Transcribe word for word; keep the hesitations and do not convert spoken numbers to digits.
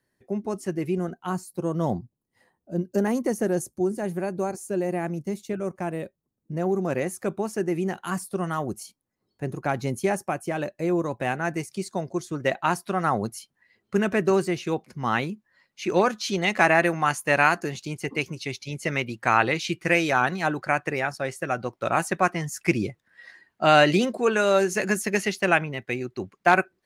Cum pot să devin un astronom? Înainte să răspunzi, aș vrea doar să le reamintesc celor care ne urmăresc că pot să devină astronauți, pentru că Agenția Spațială Europeană a deschis concursul de astronauți până pe douăzeci și opt mai și oricine care are un masterat în științe tehnice, științe medicale și trei ani, a lucrat trei ani sau este la doctorat, se poate înscrie. Linkul se găsește la mine pe YouTube. Dar